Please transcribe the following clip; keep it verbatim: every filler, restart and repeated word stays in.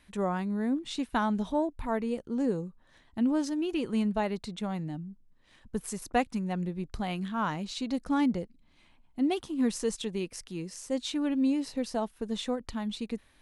drawing room, she found the whole party at loo, and was immediately invited to join them. But suspecting them to be playing high, she declined it, and making her sister the excuse, said she would amuse herself for the short time she could